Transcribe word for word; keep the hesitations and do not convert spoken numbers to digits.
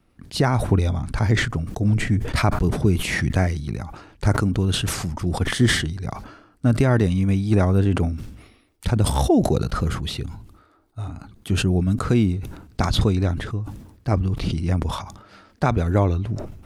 加互联网它还是种工具，它不会取代医疗，它更多的是辅助和支持医疗。那第二点，因为医疗的这种它的后果的特殊性啊，就是我们可以打错一辆车，大不了体验不好，大不了绕了路，